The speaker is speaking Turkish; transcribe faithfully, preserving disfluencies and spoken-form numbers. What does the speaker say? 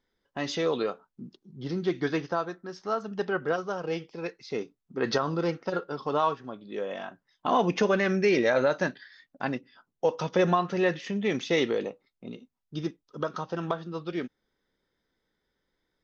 Hani şey oluyor. Girince göze hitap etmesi lazım. Bir de böyle biraz daha renkli re- şey, böyle canlı renkler e, daha hoşuma gidiyor yani. Ama bu çok önemli değil ya. Zaten hani o kafe mantığıyla düşündüğüm şey böyle. Yani gidip ben kafenin başında duruyorum.